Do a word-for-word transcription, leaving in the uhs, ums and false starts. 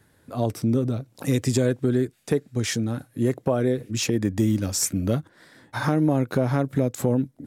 altında da e-ticaret böyle tek başına yekpare bir şey de değil aslında. Her marka, her platform